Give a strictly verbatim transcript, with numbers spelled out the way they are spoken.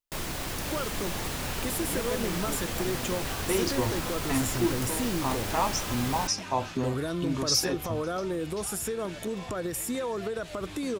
Cuarto, que ese cerrojo más estrecho, setenta y cuatro a sesenta y cinco, logrando un parcial favorable de doce a cero, Ancud parecía volver al partido.